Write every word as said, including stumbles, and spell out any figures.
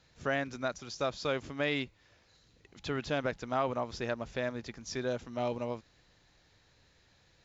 friends and that sort of stuff. So for me, to return back to Melbourne, obviously had my family to consider from Melbourne. I've